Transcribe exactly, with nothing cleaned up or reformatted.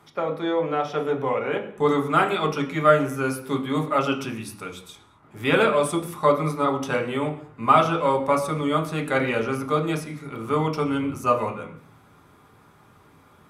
kształtują nasze wybory. Porównanie oczekiwań ze studiów a rzeczywistość. Wiele osób wchodząc na uczelnię marzy o pasjonującej karierze zgodnie z ich wyuczonym zawodem.